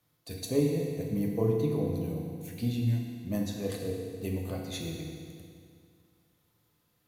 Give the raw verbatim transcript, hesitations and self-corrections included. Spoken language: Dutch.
Ten tweede het meer politieke onderdeel: verkiezingen, mensenrechten, democratisering.